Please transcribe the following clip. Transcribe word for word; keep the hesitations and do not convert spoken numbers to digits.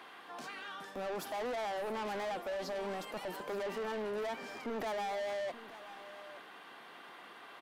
Me gustaría de alguna manera poder ser un espejo, porque yo al final mi vida nunca la he